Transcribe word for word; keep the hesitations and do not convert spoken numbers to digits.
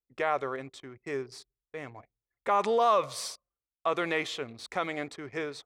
gather into his family. God loves other nations coming into his